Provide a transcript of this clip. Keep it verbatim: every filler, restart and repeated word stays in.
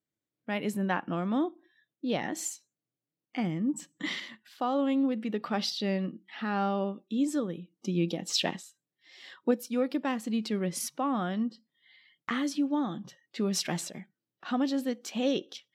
right? Isn't that normal? Yes. And following would be the question, how easily do you get stressed? What's your capacity to respond as you want to a stressor? How much does it take